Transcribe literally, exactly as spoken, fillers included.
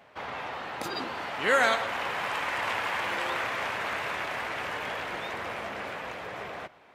You're out.